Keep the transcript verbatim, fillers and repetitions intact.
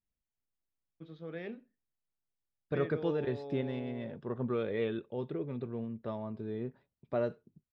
Justo sobre él, Pero ¿qué poderes tiene, pero por ejemplo, el otro que no te he preguntado antes de ir? Para